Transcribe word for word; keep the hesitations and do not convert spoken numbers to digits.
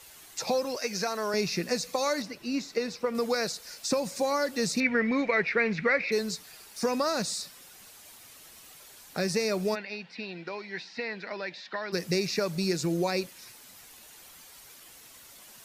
Total exoneration. As far as the east is from the west, so far does he remove our transgressions from us. Isaiah one eighteen, though your sins are like scarlet, they shall be as white